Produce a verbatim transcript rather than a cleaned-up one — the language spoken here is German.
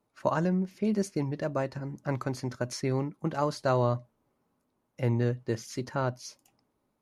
Vor allem fehlt es den Mitarbeitern an Konzentration und Ausdauer“. Ende des Zitats.